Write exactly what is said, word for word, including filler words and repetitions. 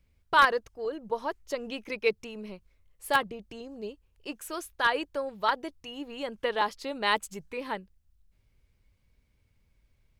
ਭਾਰਤ ਕੋਲ ਬਹੁਤ ਚੰਗੀ ਕ੍ਰਿਕਟ ਟੀਮ ਹੈ। ਸਾਡੀ ਟੀਮ ਨੇ ਇੱਕ ਸੌ ਸਤਾਈ ਤੋਂ ਵੱਧ ਟੀਵੀ ਅੰਤਰਰਾਸ਼ਟਰੀ ਮੈਚ ਜਿੱਤੇ ਹਨ।